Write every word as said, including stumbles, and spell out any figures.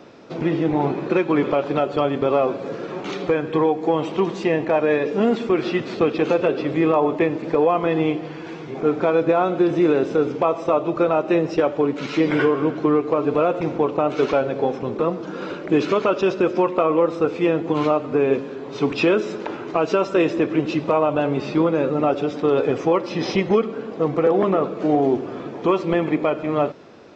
Sprijinul întregului Partid Național Liberal pentru o construcție în care, în sfârșit, societatea civilă autentică, oamenii care de ani de zile se zbat să aducă în atenția politicienilor lucruri cu adevărat importante cu care ne confruntăm. Deci tot acest efort al lor să fie încununat de succes. Aceasta este principala mea misiune în acest efort și, sigur, împreună cu toți membrii Partidului Național